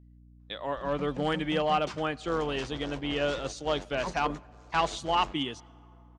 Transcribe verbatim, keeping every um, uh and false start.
Are, are there going to be a lot of points early? Is it going to be a, a slugfest? How how sloppy is it?